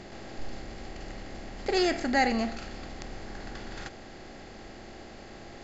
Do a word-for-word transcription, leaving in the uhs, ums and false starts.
Привет, сударыня.